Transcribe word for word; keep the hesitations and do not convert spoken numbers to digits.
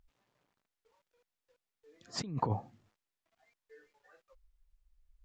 cinco